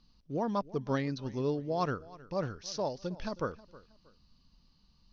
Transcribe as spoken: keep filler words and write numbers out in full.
Warm up the brains with a little water, butter, salt, and pepper.